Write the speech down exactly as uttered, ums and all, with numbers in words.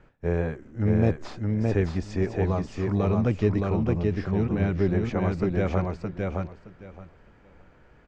e, ümmet, e, ümmet sevgisi, sevgisi olan surlarında gedik olduğunu düşünüyorum. Eğer böyle bir şey varsa derhal